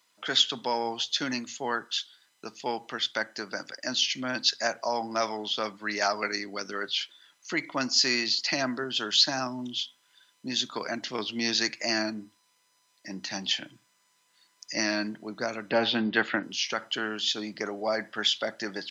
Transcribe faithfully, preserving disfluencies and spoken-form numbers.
crystal bowls, tuning forks, the full perspective of instruments at all levels of reality, whether it's frequencies, timbres, or sounds, musical intervals, music, and intention. And we've got a dozen different instructors, so you get a wide perspective. It's